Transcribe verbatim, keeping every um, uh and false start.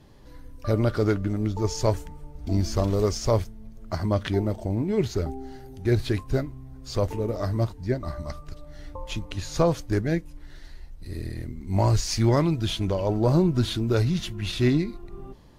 Her ne kadar günümüzde saf insanlara saf ahmak yerine konuluyorsa, gerçekten saflara ahmak diyen ahmaktır. Çünkü saf demek e, masivanın dışında, Allah'ın dışında hiçbir şeyi